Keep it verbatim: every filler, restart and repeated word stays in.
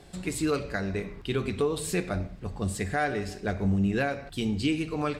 que he sido alcalde, quiero que todos sepan, los concejales, la comunidad, quien llegue como alcalde,